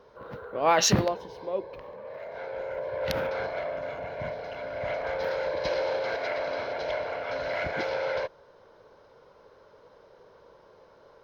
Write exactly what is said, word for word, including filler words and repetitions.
Oh, I see lots of smoke.